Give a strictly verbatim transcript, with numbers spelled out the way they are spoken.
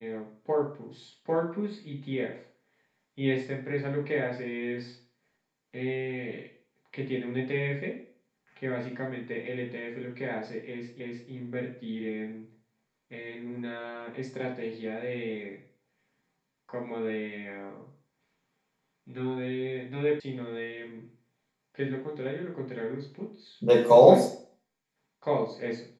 eh, Purpose, Purpose E T F. Y esta empresa lo que hace es eh, que tiene un E T F, que básicamente el E T F lo que hace es, es invertir en, en una estrategia de como de, ah, no de, no de, sino de, ¿qué es lo contrario? Lo contrario a los puts. ¿De calls? Calls, eso.